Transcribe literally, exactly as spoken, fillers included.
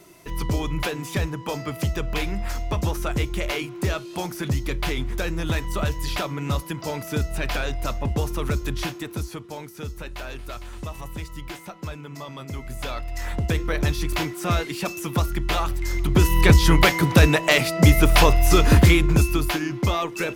Zu Boden, wenn ich eine Bombe wiederbring. Barbossa aka der Bronzeliga King. Deine Lines so alt, sie stammen aus dem Bronze-Zeitalter. Barbossa rappt den Shit, jetzt ist für Bronze-Zeitalter. Was was Richtiges hat meine Mama nur gesagt. Back bei Einstiegspunktzahl, ich hab sowas gebracht. Du bist ganz schön wack und deine echt miese Fotze. Reden ist nur Silber, Rap